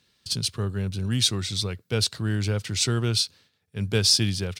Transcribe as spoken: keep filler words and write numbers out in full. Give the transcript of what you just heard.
assistance programs and resources like Best Careers After Service and Best Cities After